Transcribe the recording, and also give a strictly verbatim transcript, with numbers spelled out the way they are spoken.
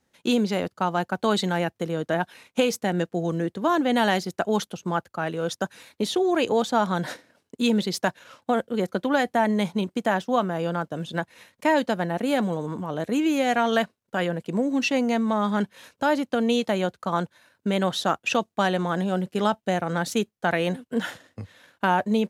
ihmisiä, jotka on vaikka toisin ajattelijoita ja heistä emme puhu nyt, vaan venäläisistä ostosmatkailijoista, niin suuri osahan ihmisistä, jotka tulee tänne, niin pitää Suomea jonain tämmöisenä käytävänä riemulomalle Rivieralle tai jonnekin muuhun Schengen-maahan. Tai sitten on niitä, jotka on menossa shoppailemaan jonnekin Lappeenrannan Sittariin. Ää, niin